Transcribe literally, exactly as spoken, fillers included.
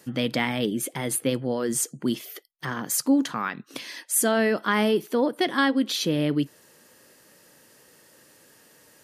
their days as there was with uh, school time. So I thought that I would share with